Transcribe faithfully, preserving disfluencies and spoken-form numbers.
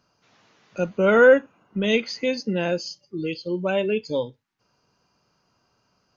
A bird makes his nest little by little.